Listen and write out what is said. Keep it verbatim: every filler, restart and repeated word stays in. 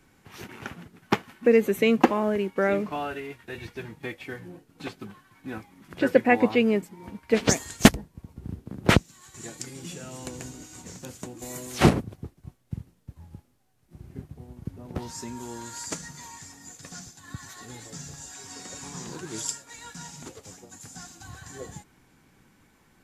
But it's the same quality, bro. Same quality, they're just different picture. Just the, you know. Just the packaging is different. You got mini shells, you got festival balls, triples, doubles, singles. Oh, look at this.